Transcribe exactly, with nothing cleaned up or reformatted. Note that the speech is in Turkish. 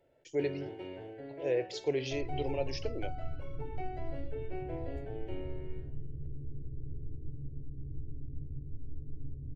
Böyle bir e, psikoloji durumuna düştün mü?